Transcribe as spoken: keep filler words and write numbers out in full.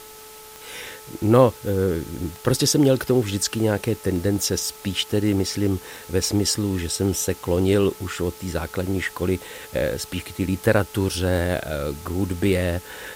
No, prostě jsem měl k tomu vždycky nějaké tendence, spíš tedy myslím ve smyslu, že jsem se klonil už od té základní školy spíš k té literatuře, k hudbě,